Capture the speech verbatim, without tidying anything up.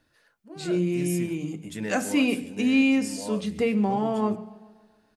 de, de negócios, assim, né? De isso, de imóveis, vamos de. teimó.